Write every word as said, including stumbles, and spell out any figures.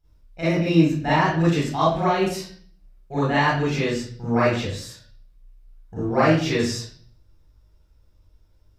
And it means that which is upright or that which is righteous. Righteous